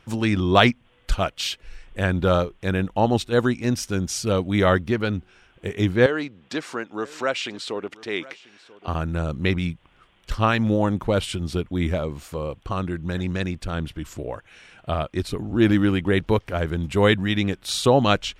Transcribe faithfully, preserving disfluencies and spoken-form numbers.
light touch. And uh, and in almost every instance, uh, we are given a, a very different, refreshing sort of take on uh, maybe time-worn questions that we have uh, pondered many, many times before. Uh, it's a really, really great book. I've enjoyed reading it so much.